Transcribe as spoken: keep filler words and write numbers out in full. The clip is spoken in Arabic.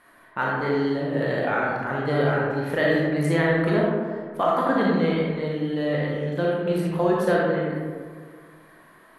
عند ال عند عند عند الفرق الانجليزيه يعني وكده. فاعتقد ان ان ال- ان الدوري الانجليزي قوي بسبب ان